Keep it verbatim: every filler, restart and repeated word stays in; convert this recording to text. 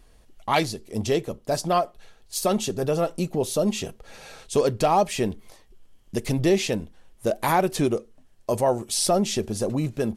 Isaac and Jacob. That's not sonship. That does not equal sonship. So adoption, the condition, the attitude of our sonship is that we've been